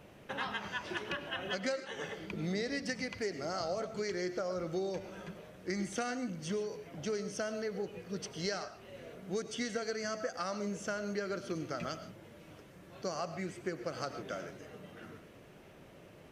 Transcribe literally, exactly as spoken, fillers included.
अगर मेरे जगह पे ना और कोई रहता और वो इंसान जो जो इंसान ने वो कुछ किया, वो चीज़ अगर यहाँ पे आम इंसान भी अगर सुनता ना, तो आप भी उस पे ऊपर हाथ उठा देते।